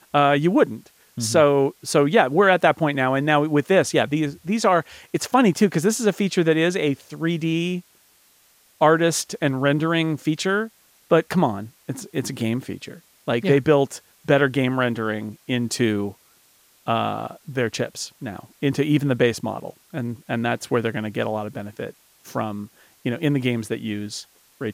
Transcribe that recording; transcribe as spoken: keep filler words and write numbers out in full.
uh, you wouldn't. Mm-hmm. So, so yeah, we're at that point now. And now with this, yeah, these, these are, it's funny too, because this is a feature that is a three D artist and rendering feature, but come on, it's, it's a game feature. Like yeah. they built better game rendering into uh, their chips now, into even the base model. And, and that's where they're going to get a lot of benefit from, you know, in the games that use ray